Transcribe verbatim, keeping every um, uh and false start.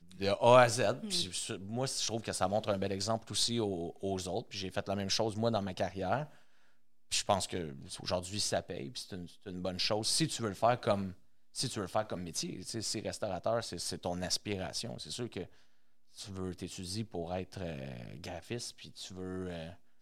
de A à Z. Mm. Puis, moi, je trouve que ça montre un bel exemple aussi aux, aux autres. Puis j'ai fait la même chose, moi, dans ma carrière. Puis je pense qu'aujourd'hui, ça paye. Puis c'est une, c'est une bonne chose. Si tu veux le faire comme, si tu veux le faire comme métier, tu sais, si restaurateur, c'est, c'est ton aspiration. C'est sûr que tu veux t'étudier pour être euh, graphiste, puis tu veux... Euh,